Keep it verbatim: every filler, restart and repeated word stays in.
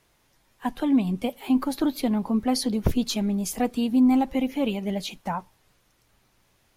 Attualmente è in costruzione un complesso di uffici amministrativi nella periferia della città.